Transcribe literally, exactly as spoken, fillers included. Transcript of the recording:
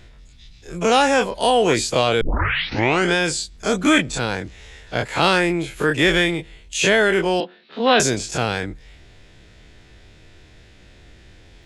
But I have always thought of Rome as a good time, a kind, forgiving, charitable, pleasant time.